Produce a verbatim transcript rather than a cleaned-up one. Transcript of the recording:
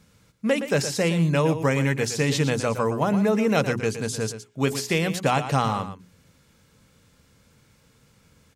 Make the same no-brainer decision as over one million other businesses with Stamps dot com.